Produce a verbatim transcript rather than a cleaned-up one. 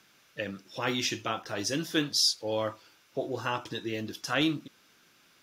um, why you should baptize infants, or what will happen at the end of time.